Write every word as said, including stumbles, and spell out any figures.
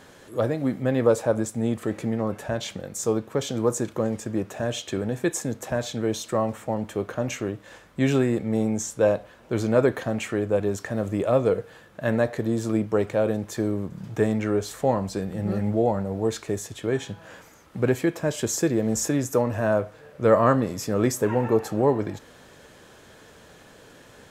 I think we, many of us have this need for communal attachment. So the question is, what's it going to be attached to? And if it's attached in a very strong form to a country, usually it means that there's another country that is kind of the other, and that could easily break out into dangerous forms in, in, mm-hmm. in war, in a worst case situation. But if you're attached to a city, I mean, cities don't have their armies, you know, at least they won't go to war with each other.